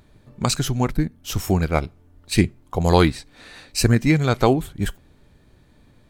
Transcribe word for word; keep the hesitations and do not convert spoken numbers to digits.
Más que su muerte, su funeral. Sí, como lo oís. Se metía en el ataúd y